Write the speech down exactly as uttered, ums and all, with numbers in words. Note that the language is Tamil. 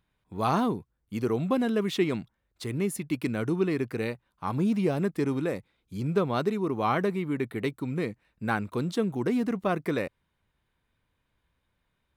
வாவ்! இது ரொம்ப நல்ல விஷயம். சென்னை சிட்டிக்கு நடுவுல இருக்குற அமைதியான தெருவுல இந்த மாதிரி ஒரு வாடகை வீடு கிடைக்கும்னு நான் கொஞ்சங்கூட எதிர்பார்க்கல.